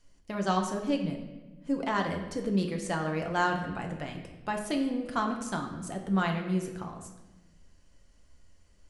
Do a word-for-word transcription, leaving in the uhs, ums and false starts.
There was also Hignett, who added to the meager salary allowed him by the bank by singing comic songs at the minor music halls.